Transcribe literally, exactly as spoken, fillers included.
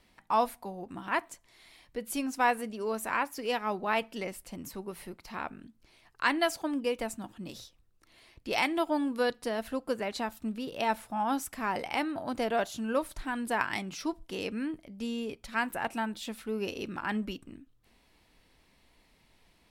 aufgehoben hat, beziehungsweise die U S A zu ihrer Whitelist hinzugefügt haben. Andersrum gilt das noch nicht. Die Änderung wird äh, Fluggesellschaften wie Air France, K L M und der deutschen Lufthansa einen Schub geben, die transatlantische Flüge eben anbieten.